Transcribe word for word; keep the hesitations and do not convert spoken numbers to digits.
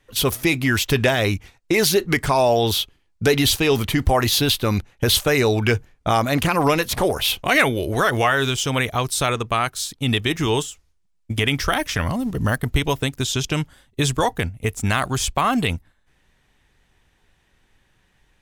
of figures today, is it because they just feel the two-party system has failed um, and kind of run its course? Oh, yeah, right. Why are there so many outside-of-the-box individuals getting traction? Well, the American people think the system is broken. It's not responding.